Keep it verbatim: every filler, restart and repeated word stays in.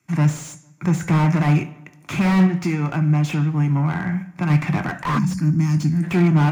this this God that I can do immeasurably more than I could ever ask or imagine or dream of.